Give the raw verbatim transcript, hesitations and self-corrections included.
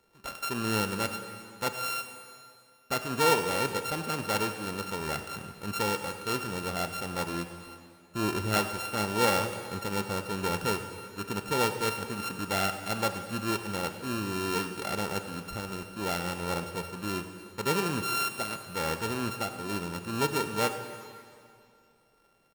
in the end. That's, that's, that's enjoyable, but sometimes that is the initial reaction. And so occasionally we'll have somebody who, who has a strong will, and somebody comes in and go, okay, you're going to kill us first, I think you should do that. I'd love to do it, and they're like, ooh, I don't like that you tell me who I am or what I'm supposed to do. But it doesn't even stop there. It doesn't even stop believing. If you look at what